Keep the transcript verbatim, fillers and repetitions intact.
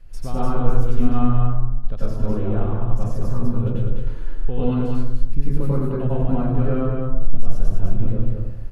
Es war das Thema das neue Jahr, was jetzt kommen wird. Und diese Folge wird auch mal wieder, was heißt mal wieder,